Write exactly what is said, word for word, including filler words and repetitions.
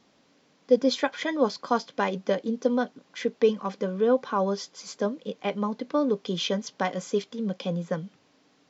the disruption was caused by the intermittent tripping of the rail power system at multiple locations by a safety mechanism